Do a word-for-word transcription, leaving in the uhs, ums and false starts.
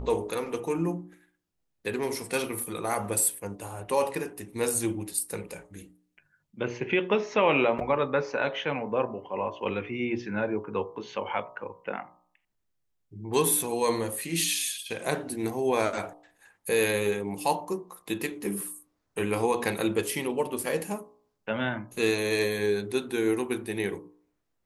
والكلام ده كله تقريبا ما شفتهاش غير في الالعاب بس، فانت هتقعد كده تتمزج وتستمتع بيه. بس في قصة ولا مجرد بس اكشن وضرب وخلاص، ولا في سيناريو كده وقصة وحبكة وبتاع؟ بص هو ما فيش قد ان هو آه، محقق ديتكتيف اللي هو كان الباتشينو برضو ساعتها، تمام. آه، ضد روبرت دينيرو.